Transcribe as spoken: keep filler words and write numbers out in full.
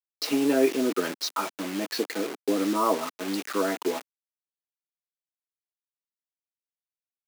Latino immigrants are from Mexico, Guatemala, and Nicaragua.